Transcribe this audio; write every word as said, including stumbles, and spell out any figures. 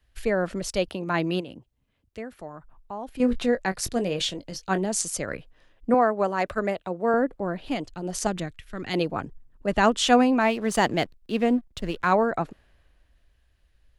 fear of mistaking my meaning. Therefore, all future explanation is unnecessary, nor will I permit a word or a hint on the subject from anyone, without showing my resentment even to the hour of